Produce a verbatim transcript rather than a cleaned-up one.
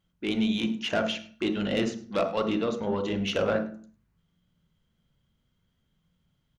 بین یک کفش بدون اسم و آدیداس مواجه می شود؟